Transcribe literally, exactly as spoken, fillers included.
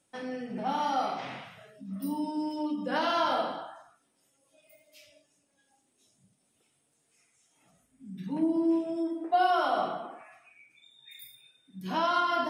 अंध, दूध, धूप, ध